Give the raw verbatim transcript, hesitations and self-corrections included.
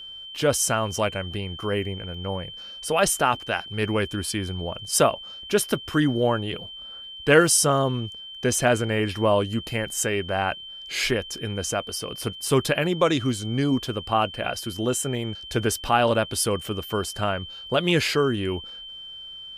just sounds like I'm being grating and annoying. So I stopped that midway through season one. So just to pre-warn you, there's some, this hasn't aged well, you can't say that shit in this episode. So so to anybody who's new to the podcast, who's listening to this pilot episode for the first time, let me assure you,